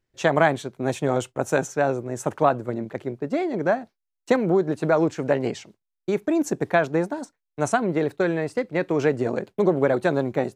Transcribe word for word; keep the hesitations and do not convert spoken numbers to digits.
чем раньше ты начнешь процесс, связанный с откладыванием каких-то денег, да, тем будет для тебя лучше в дальнейшем. И, в принципе, каждый из нас на самом деле в той или иной степени это уже делает. Ну, грубо говоря, у тебя наверняка есть